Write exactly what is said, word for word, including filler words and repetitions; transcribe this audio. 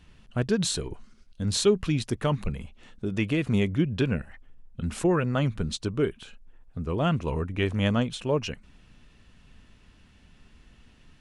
I did so, and so pleased the company that they gave me a good dinner, and four and ninepence to boot, and the landlord gave me a night's lodging.